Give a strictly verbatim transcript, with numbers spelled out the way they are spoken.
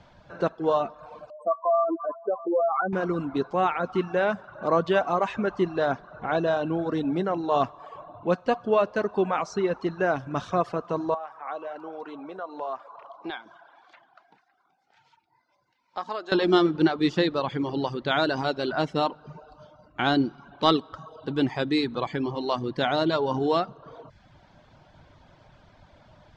التقوى، فقال التقوى عمل بطاعة الله رجاء رحمة الله على نور من الله، والتقوى ترك معصية الله مخافة الله على نور من الله. نعم. أخرج الإمام ابن أبي شيبة رحمه الله تعالى هذا الأثر عن طلق بن حبيب رحمه الله تعالى، وهو